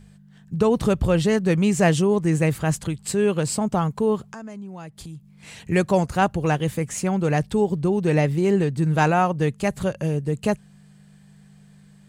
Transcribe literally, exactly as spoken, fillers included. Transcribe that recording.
D'autres projets de mise à jour des infrastructures sont en cours à Maniwaki. Le contrat pour la réfection de la tour d'eau de la ville d'une valeur de quatre, euh, de quatre